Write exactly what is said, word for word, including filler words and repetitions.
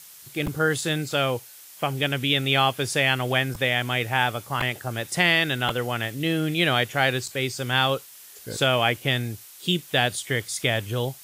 in person. So if I'm going to be in the office, say on a Wednesday, I might have a client come at ten, another one at noon. You know, I try to space them out so I can keep that strict schedule.